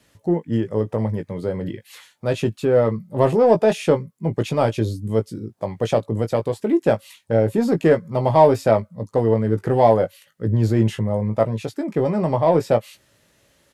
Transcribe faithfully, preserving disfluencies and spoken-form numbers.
і електромагнітну взаємодію. Значить, важливо те, що, ну, починаючи з двадцятого, там, початку ХХ століття, фізики намагалися, от коли вони відкривали одні за іншими елементарні частинки, вони намагалися